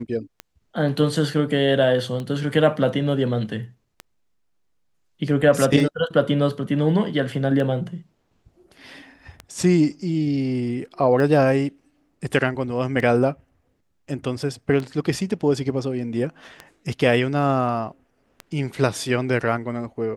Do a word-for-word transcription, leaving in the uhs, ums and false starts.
Entiendo. Ah, entonces creo que era eso. Entonces creo que era platino diamante. Y creo que era platino Sí, tres, platino dos, platino uno y al final diamante. sí, y ahora ya hay este rango nuevo de Esmeralda. Entonces, pero lo que sí te puedo decir que pasa hoy en día es que hay una inflación de rango en el juego.